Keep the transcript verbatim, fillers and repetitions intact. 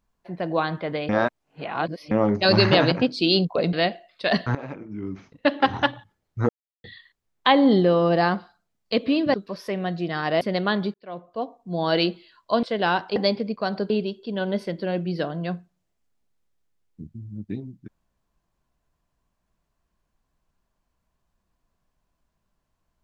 senza guanti adesso. Eh? Chiaro, sì. No, Siamo nel duemilaventicinque, beh, cioè. giusto. Allora, è più inverso che tu possa immaginare. Se ne mangi troppo, muori. O non ce l'ha e dente di quanto i ricchi non ne sentono il bisogno.